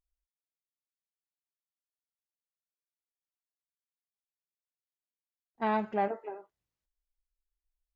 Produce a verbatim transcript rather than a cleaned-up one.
Ah, claro, claro.